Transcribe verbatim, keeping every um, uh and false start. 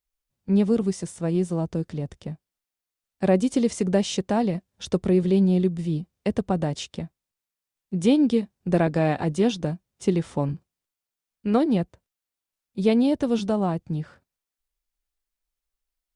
Не вырвусь из своей золотой клетки. Родители всегда считали, что проявление любви – это подачки. Деньги, дорогая одежда, телефон. Но нет. Я не этого ждала от них.